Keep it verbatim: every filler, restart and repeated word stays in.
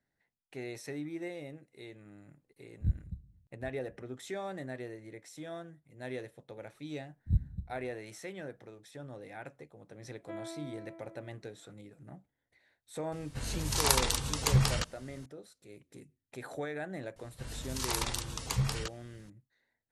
que se divide en, en, en, en área de producción, en área de dirección, en área de fotografía, área de diseño de producción o de arte, como también se le conoce, y el departamento de sonido, ¿no? Son cinco, cinco departamentos que, que, que juegan en la construcción de un, de un